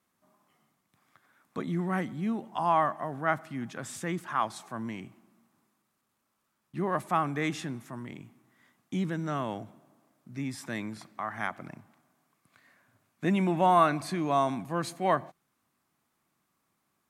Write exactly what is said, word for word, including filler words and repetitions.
But you're right, you are a refuge, a safe house for me. You're a foundation for me, even though these things are happening. Then you move on to um, verse four.